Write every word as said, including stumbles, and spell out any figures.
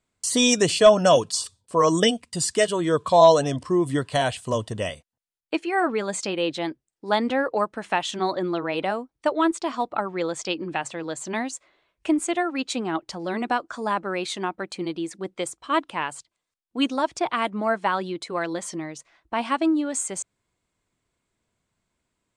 See the show notes for a link to schedule your call and improve your cash flow today. If you're a real estate agent, lender, or professional in Laredo that wants to help our real estate investor listeners, consider reaching out to learn about collaboration opportunities with this podcast. We'd love to add more value to our listeners by having you assist